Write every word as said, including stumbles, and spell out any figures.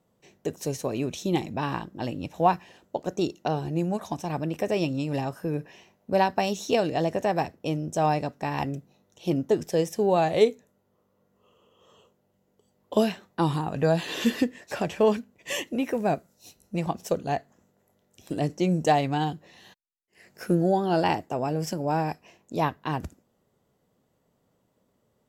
ตึกสวยๆอยู่ที่ไหนบ้างอะไรอย่างเงี้ยเพราะว่าปกติเอ่อในมูดของสถาปนิกก็จะอย่างนี้อยู่แล้วคือเวลาไปเที่ยวหรืออะไรก็จะแบบเอนจอยกับการเห็นตึกสวยๆโอ้ยเอาหาวด้วย ขอโทษนี่คือแบบมีความสดและและจริงใจมากคือง่วงแล้วแหละแต่ว่ารู้สึกว่าอยากอัด